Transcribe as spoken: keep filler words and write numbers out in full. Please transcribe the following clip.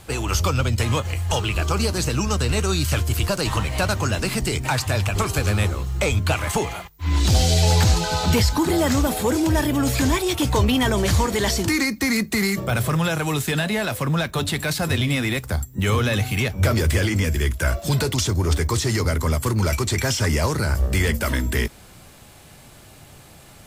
euros con noventa y nueve. Obligatoria desde el uno de enero y certificada y conectada con la D G T hasta el catorce de enero. En Carrefour. Descubre la nueva fórmula revolucionaria que combina lo mejor de la seguridad. Tiri, tiri, tiri. Para fórmula revolucionaria, la fórmula coche-casa de Línea Directa. Yo la elegiría. Cámbiate a Línea Directa. Junta tus seguros de coche y hogar con la fórmula coche-casa y ahorra directamente.